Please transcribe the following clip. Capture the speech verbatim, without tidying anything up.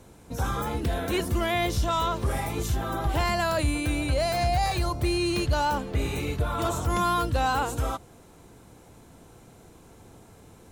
It's gracious. Elohim, yeah, you're bigger, you're stronger.